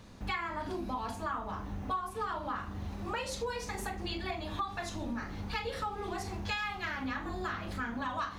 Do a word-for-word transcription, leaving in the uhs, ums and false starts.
แกแล้วดูบอสเราอะบอสเราอะไม่ช่วยฉันสักนิดเลยในห้องประชุมอะแทนที่เขารู้ว่าฉันแก้งานเนี้ยมันหลายครั้งแล้วอะ